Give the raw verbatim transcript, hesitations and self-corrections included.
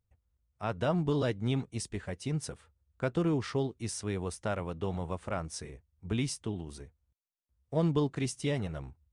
Адам был одним из пехотинцев, который ушел из своего старого дома во Франции, близ Тулузы. Он был крестьянином,